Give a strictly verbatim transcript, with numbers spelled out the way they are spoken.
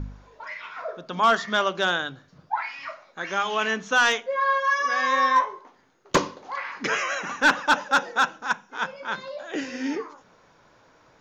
with the marshmallow gun. I got one in sight. Right here.